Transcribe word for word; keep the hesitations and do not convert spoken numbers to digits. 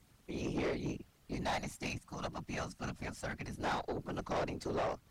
Be here, ye. United States Court of Appeals for the Fifth Circuit is now open according to law.